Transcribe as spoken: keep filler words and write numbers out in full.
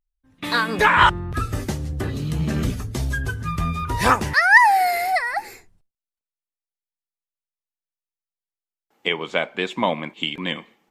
Um. Ah! It was at this moment he knew.